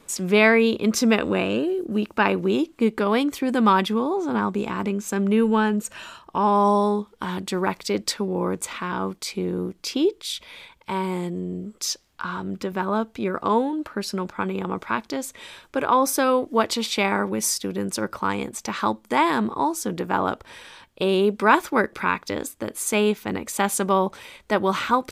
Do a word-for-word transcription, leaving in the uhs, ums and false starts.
very intimate way, week by week, going through the modules, and I'll be adding some new ones, all uh, directed towards how to teach and um, develop your own personal pranayama practice, but also what to share with students or clients to help them also develop a breathwork practice that's safe and accessible, that will help